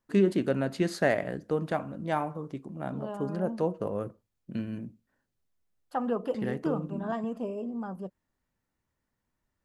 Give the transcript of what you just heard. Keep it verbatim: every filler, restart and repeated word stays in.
Khi chỉ cần là chia sẻ tôn trọng lẫn nhau thôi thì cũng là một phương rất là Vâng. tốt rồi. Ừ. Trong điều kiện Thì lý đấy tôi tưởng thì nó là như thế, nhưng mà việc